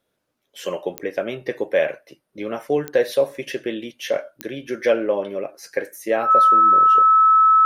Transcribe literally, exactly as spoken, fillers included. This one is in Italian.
Sono completamente coperti di una folta e soffice pelliccia grigio-giallognola screziata sul muso.